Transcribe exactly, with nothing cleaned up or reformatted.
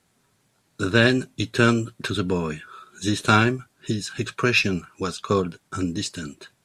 Then he turned to the boy. This time his expression was cold and distant.